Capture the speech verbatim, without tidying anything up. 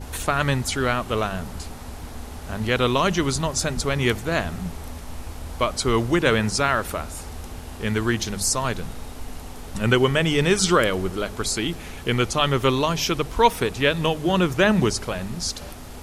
famine throughout the land. And yet Elijah was not sent to any of them, but to a widow in Zarephath, in the region of Sidon. And there were many in Israel with leprosy in the time of Elisha the prophet, yet not one of them was cleansed,